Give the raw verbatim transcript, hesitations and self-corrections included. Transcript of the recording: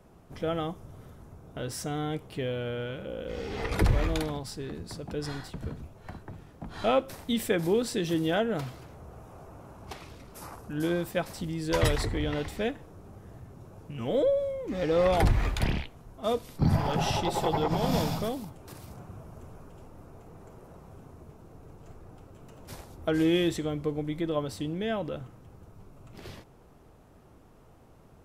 Donc là, là, à cinq... Euh... Ouais, non, non, ça pèse un petit peu. Hop, il fait beau, c'est génial. Le fertiliseur, est-ce qu'il y en a de fait? Non, mais alors... Hop, on va chier sur demande encore. Allez, c'est quand même pas compliqué de ramasser une merde.